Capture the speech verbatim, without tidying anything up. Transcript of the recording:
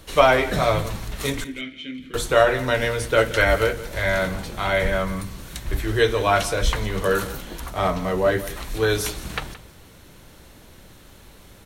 By um, introduction for starting, my name is Doug Babbitt, and I am, if you hear the last session, you heard um, my wife Liz